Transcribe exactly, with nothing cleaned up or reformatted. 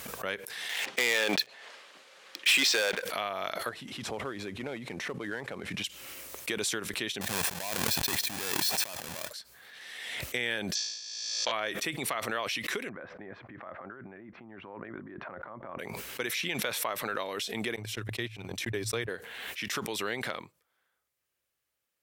right? And she said, uh, or he, he told her, he's like, you know, you can triple your income if you just get a certification to become a phlebotomist. It takes two days. It's five hundred bucks. And by taking five hundred dollars, she could invest in the S and P five hundred, and at eighteen years old, maybe there'd be a ton of compounding. But if she invests five hundred dollars in getting the certification, and then two days later, she triples her income,